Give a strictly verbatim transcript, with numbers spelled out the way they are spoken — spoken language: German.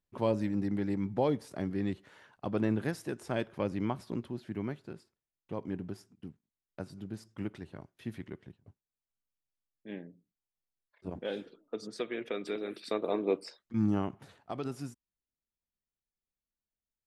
quasi, in dem wir leben, beugst ein wenig, aber den Rest der Zeit quasi machst und tust, wie du möchtest, glaub mir, du bist, du, also du bist glücklicher, viel, viel glücklicher. Hm. So. Ja, also das ist auf jeden Fall ein sehr, sehr interessanter Ansatz. Ja, aber das ist